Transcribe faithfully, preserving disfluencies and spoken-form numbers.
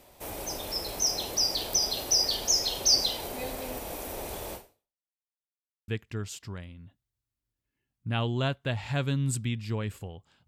Victor Strain. Now let the heavens be joyful,